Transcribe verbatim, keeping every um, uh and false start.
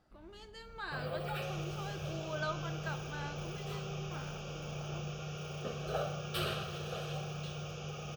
ก็ไม่ได้หมาก็จะมึงช่วยกูแล้วมันกลับมาก็ไม่ได้หมา